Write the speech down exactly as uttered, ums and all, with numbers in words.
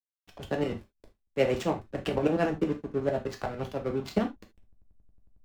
costaners. Per això, perquè volem garantir el futur de la pesca a la nostra província,